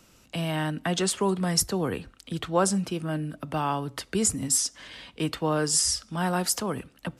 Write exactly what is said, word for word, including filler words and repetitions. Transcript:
And I just wrote my story. It wasn't even about business. It was my life story, a